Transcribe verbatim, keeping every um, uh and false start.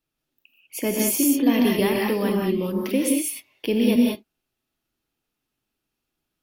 Sed simpla rigardo al mi montris, ke mi